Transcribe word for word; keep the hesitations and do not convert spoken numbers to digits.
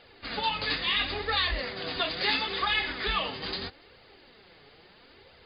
For this apparatus, the Democrats do.